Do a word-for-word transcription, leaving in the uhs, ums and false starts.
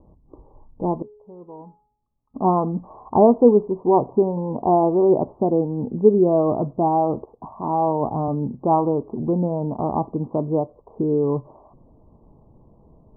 God, that's terrible. Um, I also was just watching a really upsetting video about how um, Dalit women are often subject to